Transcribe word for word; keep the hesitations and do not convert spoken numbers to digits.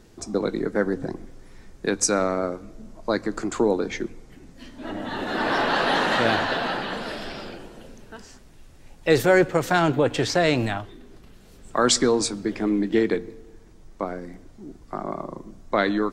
responsibility of everything. It's uh, like a control issue. Yeah. It's very profound what you're saying now. Our skills have become negated by, uh, by your